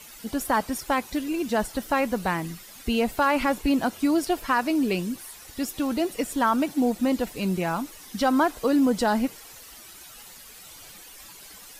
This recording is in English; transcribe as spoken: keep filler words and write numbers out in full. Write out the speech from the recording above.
to satisfactorily justify the ban. P F I has been accused of having links to Students Islamic Movement of India, Jamaat ul Mujahid,